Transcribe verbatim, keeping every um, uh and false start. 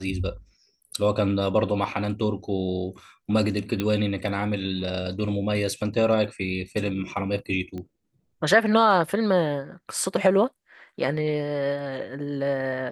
عزيز بقى، اللي هو كان برضه مع حنان ترك و- وماجد الكدواني، اللي كان عامل آه، دور مميز. فانت ايه رايك في فيلم حرامية في كي جي اتنين؟ انا شايف ان هو فيلم قصته حلوه. يعني